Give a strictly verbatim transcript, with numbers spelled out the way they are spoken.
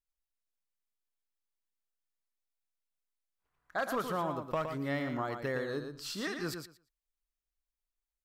That's, That's what's wrong with the fucking game right there. It, shit just